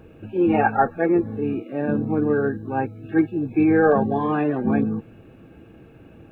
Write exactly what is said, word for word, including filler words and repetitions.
looking at our pregnancy and when we're like drinking beer or wine or when